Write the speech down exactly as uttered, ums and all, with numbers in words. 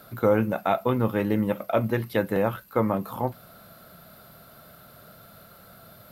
Lincoln a honoré l'émir Abdelkader comme un grand